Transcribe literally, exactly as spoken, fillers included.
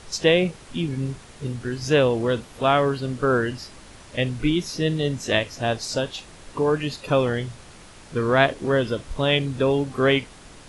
stay even in Brazil, where the flowers and birds and beasts and insects have such gorgeous coloring. The rat wears a plain dull gray